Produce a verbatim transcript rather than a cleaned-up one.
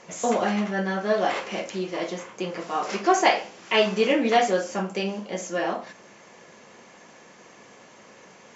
oh I have another like pet peeve that I just think about because like I didn't realise it was something as well